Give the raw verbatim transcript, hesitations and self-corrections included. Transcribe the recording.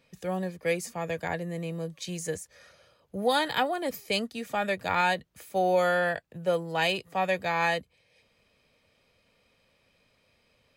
Throne of grace, Father God, in the name of Jesus. One, I want to thank you, Father God, for the light, Father God,